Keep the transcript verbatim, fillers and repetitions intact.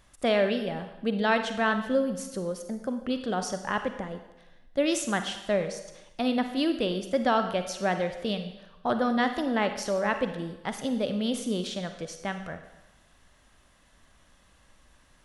diarrhea with large brown fluid stools and complete loss of appetite. There is much thirst, and in a few days the dog gets rather thin, although nothing like so rapidly as in the emaciation of distemper.